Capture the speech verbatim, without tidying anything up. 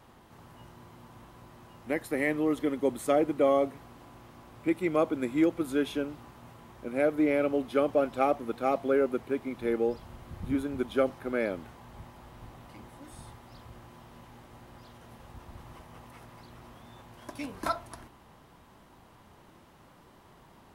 Next, the handler is going to go beside the dog, pick him up in the heel position, and have the animal jump on top of the top layer of the picking table using the jump command. King, up.